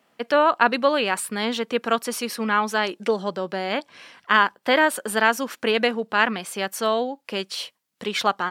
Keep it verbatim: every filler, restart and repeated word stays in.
To, aby bolo jasné, že tie procesy sú naozaj dlhodobé a teraz zrazu v priebehu pár mesiacov, keď prišla